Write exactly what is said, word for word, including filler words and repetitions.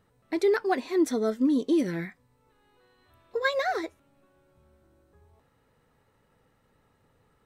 I do not want him to love me either. Why not?